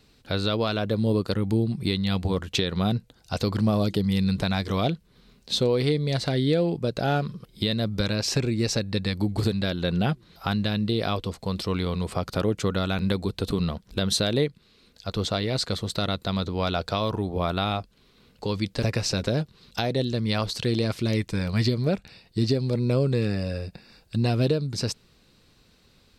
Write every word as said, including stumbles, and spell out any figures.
ከዛ በኋላ ደግሞ በቅርቡም የኛ ቦርድ ቼርማን አቶ ግርማ ዋቄም ይሄንን ተናግረዋል። ሶ ይሄ የሚያሳየው በጣም የነበረ ስር የሰደደ ጉጉት እንዳለና አንዳንዴ አውት ኦፍ ኮንትሮል የሆኑ ፋክተሮች ወደኋላ እንደጎተቱን ነው። ለምሳሌ አቶ ኢሳያስ ከሶስት አራት አመት በኋላ ካወሩ በኋላ ኮቪድ ተከሰተ አይደለም የአውስትራሊያ ፍላይት መጀመር የጀመርነውን እና በደንብ